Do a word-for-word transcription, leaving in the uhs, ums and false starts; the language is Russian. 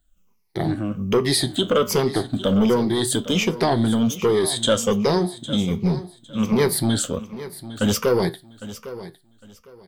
Там, uh-huh. До десяти процентов, там, миллион двести тысяч отдал, миллион сто я сейчас отдал, и ну, нет смысла рисковать.